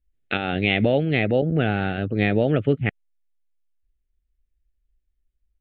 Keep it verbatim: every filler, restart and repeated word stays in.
À, ngày bốn ngày bốn là ngày bốn là Phước Hà.